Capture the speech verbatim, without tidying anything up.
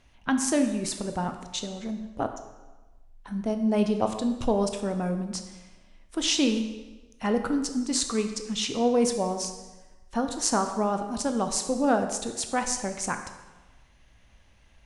and so useful about the children, but—" And then Lady Lufton paused for a moment, for she, eloquent and discreet as she always was, felt herself rather at a loss for words to express her exact